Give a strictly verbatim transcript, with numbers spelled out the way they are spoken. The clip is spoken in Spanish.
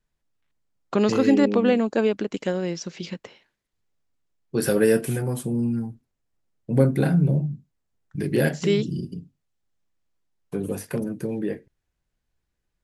Conozco gente de Puebla y Eh, nunca había platicado de eso, fíjate. pues ahora ya tenemos un, un buen plan, ¿no? De viaje Sí, y pues básicamente un viaje.